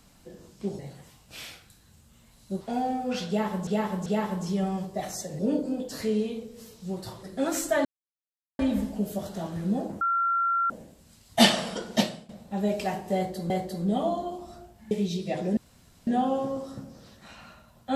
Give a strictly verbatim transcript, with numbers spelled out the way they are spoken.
Donc, ange, garde, garde, gardien, personne, rencontrez votre... Installez-vous confortablement avec la tête au, tête au nord, dirigez vers le nord.